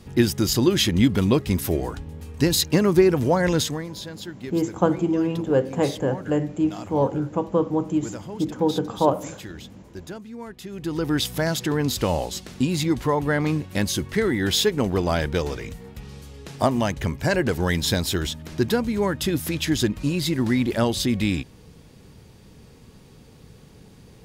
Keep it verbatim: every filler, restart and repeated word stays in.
is the solution you've been looking for. This innovative wireless rain sensor gives He is continuing to attack the plaintiff for improper motives, he told the court. The W R two delivers faster installs, easier programming, and superior signal reliability. Unlike competitive rain sensors, the W R two features an easy-to-read L C D